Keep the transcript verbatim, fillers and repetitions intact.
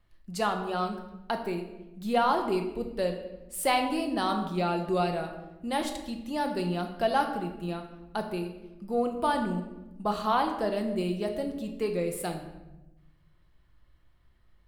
ਜਾਮਯਾਂਗ ਅਤੇ ਗਿਆਲ ਦੇ ਪੁੱਤਰ ਸੇਂਗੇ ਨਾਮਗਿਆਲ ਦੁਆਰਾ ਨਸ਼ਟ ਕੀਤੀਆਂ ਗਈਆਂ ਕਲਾਕ੍ਰਿਤੀਆਂ ਅਤੇ ਗੋਨਪਾ ਨੂੰ ਬਹਾਲ ਕਰਨ ਦੇ ਯਤਨ ਕੀਤੇ ਗਏ ਸਨ।